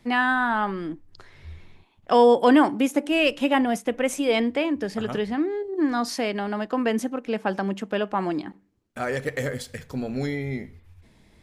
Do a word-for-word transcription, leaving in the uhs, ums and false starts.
Una, mm, o, o no, viste que, que ganó este presidente, entonces el otro Ajá. dice, "Mm, no sé, no, no me convence porque le falta mucho pelo para moña". Ah, es que es, es como muy...